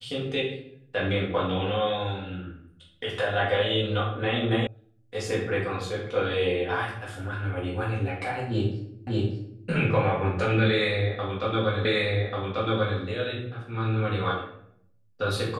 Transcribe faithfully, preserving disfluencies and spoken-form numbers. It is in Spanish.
gente, también cuando uno mm, está en la calle, no, no hay, no hay ese preconcepto de, ah, está fumando marihuana en la calle, y como apuntándole, apuntando con el, apuntando con el dedo de que está fumando marihuana. Entonces,